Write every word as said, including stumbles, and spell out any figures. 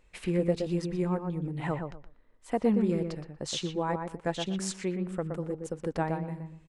fear that he is beyond human help, said Henrietta as she wiped the gushing stream from the lips of the dying man.